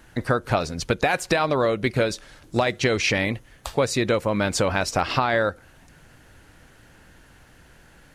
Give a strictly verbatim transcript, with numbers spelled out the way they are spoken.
and Kirk Cousins. But that's down the road because, like Joe Schoen, Kwesi Adofo-Mensah has to hire